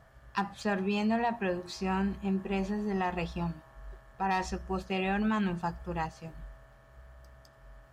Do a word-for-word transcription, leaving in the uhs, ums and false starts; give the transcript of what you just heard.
absorbiendo la producción empresas de la región, para su posterior manufacturación.